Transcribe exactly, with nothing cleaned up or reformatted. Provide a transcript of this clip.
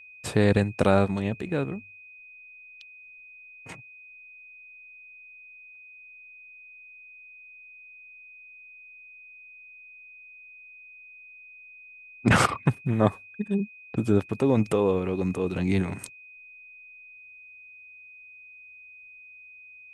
Ser entradas muy épicas, bro. No. Te transporto con todo, bro, con todo, tranquilo.